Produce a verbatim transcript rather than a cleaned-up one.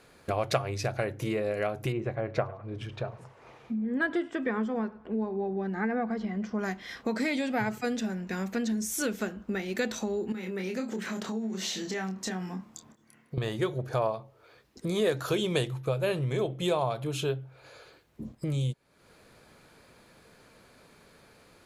然后涨一下开始跌，然后跌一下开始涨，就就这样子。嗯，那就就比方说我我我我拿两百块钱出来，我可以就是把它分成，比方分成四份，每一个投每每一个股票投五十，这样这样吗？每一个股票，你也可以每个股票，但是你没有必要啊，就是你